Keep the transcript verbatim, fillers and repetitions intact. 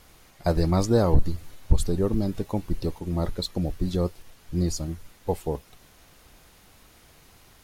Además de Audi, posteriormente compitió con marcas como Peugeot, Nissan o Ford.